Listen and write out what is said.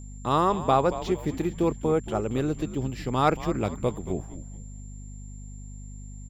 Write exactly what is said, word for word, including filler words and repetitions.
عام باوت چھِ فطری طور پٲٹھۍ رلہٕ مِلہٕ تہٕ تِہُنٛد شُمار چھُ لگ بگ وُہ۔